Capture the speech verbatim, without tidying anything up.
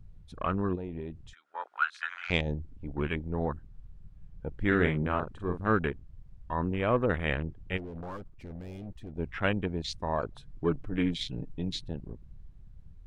unrelated to what was in hand he would ignore, appearing not to have heard it. On the other hand, a remark germane to the trend of his thoughts would produce an instant